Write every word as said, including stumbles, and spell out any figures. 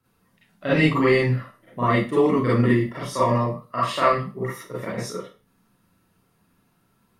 Yn ei gwên, mae Dod o Gymru personol allan wrth y ffenestr.